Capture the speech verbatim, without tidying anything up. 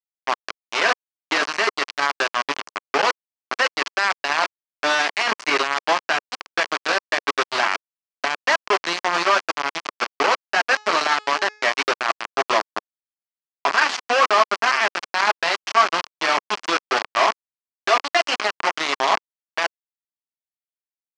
Ez az egyes lábban a volt, az egyes lábnál em cé lábon, tehát meg a összekötött láb. Tehát nem probléma, hogy rajta van a mikrofonból, tehát ezzel a lábbal nem kell igazából foglalkozni. A másik oldal az á es láb megy sajnos ugye a futbölcsontra, de ami megint egy probléma,